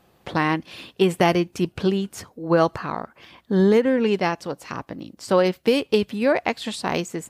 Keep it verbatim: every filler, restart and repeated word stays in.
plan is that it depletes willpower. Literally, that's what's happening. So if it, if your exercise is